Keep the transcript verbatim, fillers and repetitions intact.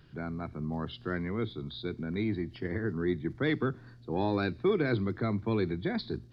Done nothing more strenuous than sit in an easy chair and read your paper, so all that food hasn't become fully digested.